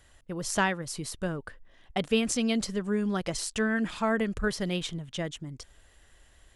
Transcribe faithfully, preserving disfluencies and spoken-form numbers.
It was Cyrus who spoke, advancing into the room like a stern, hard impersonation of judgment.